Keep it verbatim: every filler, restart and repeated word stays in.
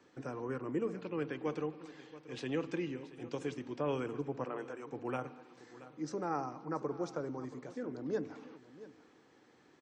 del Gobierno. En mil novecientos noventa y cuatro, el señor Trillo, entonces diputado del Grupo Parlamentario Popular, hizo una, una propuesta de modificación, una enmienda.